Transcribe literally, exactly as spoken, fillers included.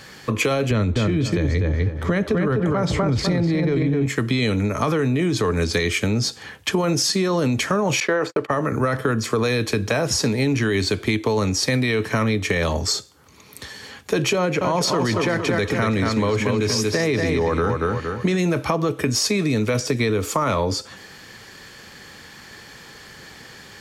A judge on Tuesday, Tuesday granted, granted a request from the San Diego Union Tribune and other news organizations to unseal internal Sheriff's Department records related to deaths and injuries of people in San Diego County jails. The judge, judge also, also rejected, rejected the county's, the county's motion, motion to stay, to stay the, order, the order, meaning the public could see the investigative files